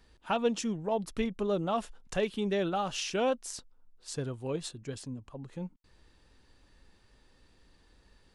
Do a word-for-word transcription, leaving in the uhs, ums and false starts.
"Haven't you robbed people enough, taking their last shirts?" said a voice addressing the publican.